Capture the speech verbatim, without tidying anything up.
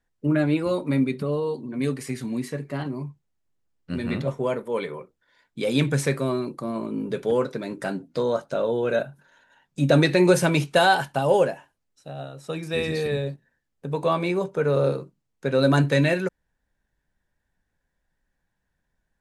Un amigo me invitó, un amigo que se hizo muy cercano, me invitó Ujú. a jugar voleibol. Y ahí empecé con, con deporte, me encantó hasta ahora. Y también tengo esa amistad hasta ahora. O sea, soy Sí, sí, sí. de, de pocos amigos, pero, pero de mantenerlos.